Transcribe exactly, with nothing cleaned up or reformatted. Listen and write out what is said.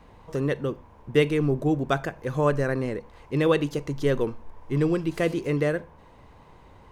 to neɗɗo bege mo Goo Boubacar e hoodere nere ina waɗi cette jeegom ina wondi kadi e nder